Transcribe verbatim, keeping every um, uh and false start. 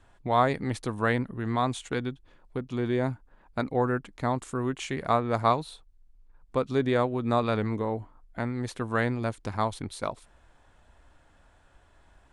Why Mister Vrain remonstrated with Lydia and ordered Count Ferrucci out of the house, but Lydia would not let him go, and Mister Vrain left the house himself.